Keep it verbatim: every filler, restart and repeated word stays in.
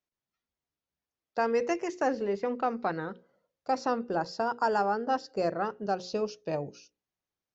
També té aquesta església un campanar que s'emplaça a la banda esquerra dels seus peus.